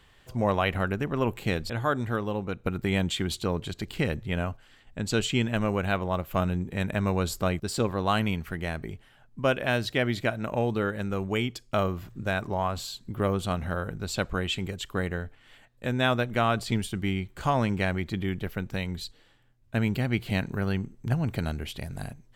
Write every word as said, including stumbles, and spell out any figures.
more lighthearted. They were little kids. It hardened her a little bit, but at the end, she was still just a kid, you know? And so she and Emma would have a lot of fun, and, and Emma was like the silver lining for Gabby. But as Gabby's gotten older and the weight of that loss grows on her, the separation gets greater. And now that God seems to be calling Gabby to do different things, I mean, Gabby can't really, no one can understand that.